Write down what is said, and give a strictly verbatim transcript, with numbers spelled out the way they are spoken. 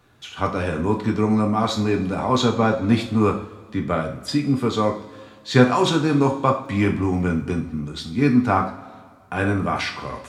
hat daher notgedrungenermaßen neben der Hausarbeit nicht nur die beiden Ziegen versorgt, sie hat außerdem noch Papierblumen binden müssen, jeden Tag einen Waschkorb